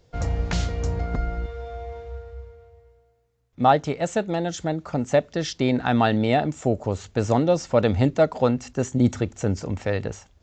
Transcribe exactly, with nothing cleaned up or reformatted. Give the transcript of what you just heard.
Multi-Asset-Management-Konzepte stehen einmal mehr im Fokus, besonders vor dem Hintergrund des Niedrigzinsumfeldes.